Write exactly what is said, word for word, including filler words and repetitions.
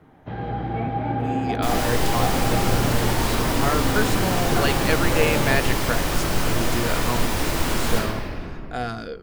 We are talking about our personal, like, everyday magic practice that we do at home. So, uh,